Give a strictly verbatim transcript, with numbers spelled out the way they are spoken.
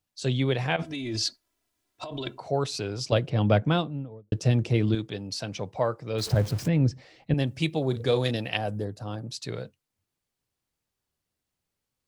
So you would have these public courses like Camelback Mountain or the ten K loop in Central Park, those types of things. And then people would go in and add their times to it.